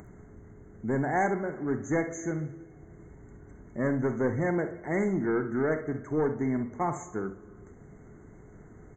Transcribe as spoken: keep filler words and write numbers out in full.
Then adamant rejection and the vehement anger directed toward the impostor